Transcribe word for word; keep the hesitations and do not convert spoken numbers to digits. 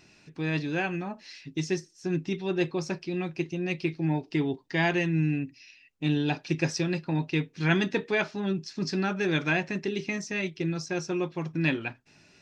puede ayudar, ¿no? Ese son tipos de cosas que uno que tiene que como que buscar en, en las aplicaciones, como que realmente pueda fun- funcionar de verdad esta inteligencia y que no sea solo por tenerla.